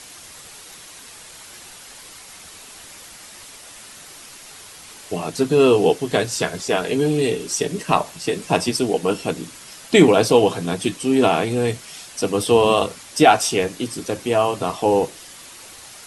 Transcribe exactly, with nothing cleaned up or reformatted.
哇，这个我不敢想象，因为显卡显卡其实我们很，对我来说我很难去追啦，因为怎么说，价钱一直在飙，然后